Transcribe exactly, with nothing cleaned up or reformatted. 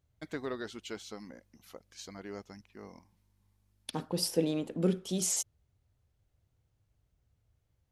quello che è successo a me, infatti sono arrivato anch'io. A questo limite, bruttissimo.